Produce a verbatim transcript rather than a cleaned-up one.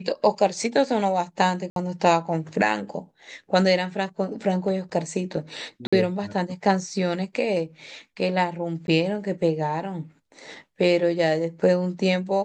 Oscarcito sonó bastante cuando estaba con Franco, cuando eran Franco, Franco y Oscarcito. Tuvieron bastantes canciones que, que la rompieron, que pegaron, pero ya después de un tiempo